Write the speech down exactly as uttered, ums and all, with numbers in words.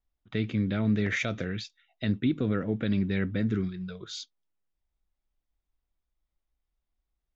taking down their shutters, and people were opening their bedroom windows.